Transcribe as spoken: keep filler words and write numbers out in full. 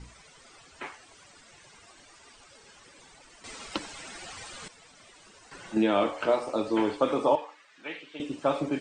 Ja, krass. Also ich fand das auch richtig, richtig krass mit dem